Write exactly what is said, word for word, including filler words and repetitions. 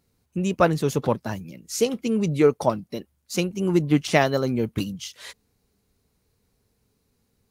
hindi pa rin susuportahan yan. Same thing with your content. Same thing with your channel and your page.